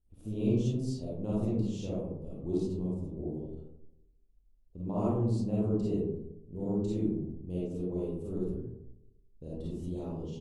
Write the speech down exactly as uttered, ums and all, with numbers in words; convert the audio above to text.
If the ancients have nothing to show but wisdom of the world, the moderns never did, nor do, make their way further than to theology.